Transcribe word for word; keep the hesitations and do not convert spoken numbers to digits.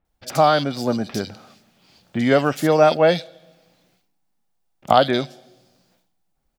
Time is limited. Do you ever feel that way? I do.